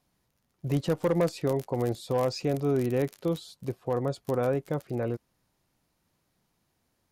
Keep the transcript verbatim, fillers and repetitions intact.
Dicha formación comenzó haciendo directos de forma esporádica a finales de